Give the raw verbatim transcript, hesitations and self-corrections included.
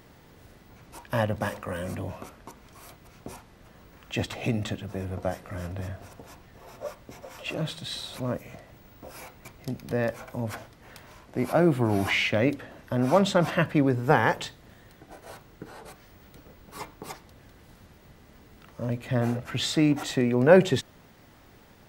add a background or just hint at a bit of a background there. Just a slight hint there of the overall shape. And once I'm happy with that, I can proceed to, you'll notice